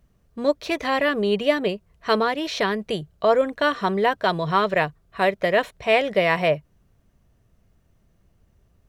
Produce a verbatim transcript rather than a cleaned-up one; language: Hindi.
मुख्यधारा मीडिया में, हमारी शांति, और उनका हमला का मुहावरा, हर तरफ़ फैल गया है.